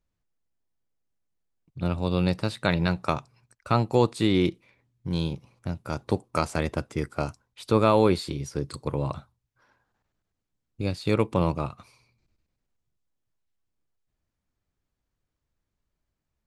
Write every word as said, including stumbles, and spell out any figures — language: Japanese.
なるほどね。確かになんか観光地になんか特化されたっていうか、人が多いし、そういうところは。東ヨーロッパの方が、